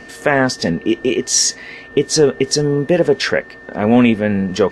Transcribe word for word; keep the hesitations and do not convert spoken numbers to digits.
fast, and it, it's it's a it's a bit of a trick. I won't even joke